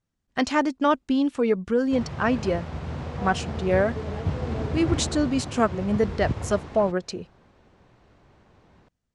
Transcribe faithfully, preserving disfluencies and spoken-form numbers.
And had it not been for your brilliant idea, much dear, we would still be struggling in the depths of poverty.